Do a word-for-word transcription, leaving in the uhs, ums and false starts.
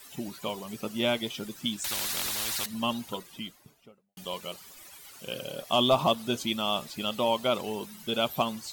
torsdagar. Man vet att Jäger körde tisdagar. Man vet att Mantorp typ körde måndagar. Eh, alla hade sina, sina dagar och det där fanns